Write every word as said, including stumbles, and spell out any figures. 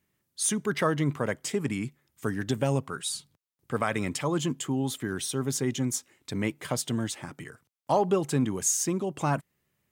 Supercharging productivity for your developers. Providing intelligent tools for your service agents to make customers happier. All built into a single platform.